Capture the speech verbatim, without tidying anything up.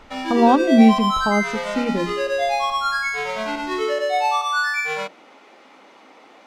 A long and amusing pause succeeded.